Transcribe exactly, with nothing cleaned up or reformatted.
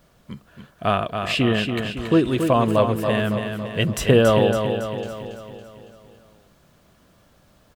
Uh, she didn't uh, she completely didn't fall in love with him, him until, until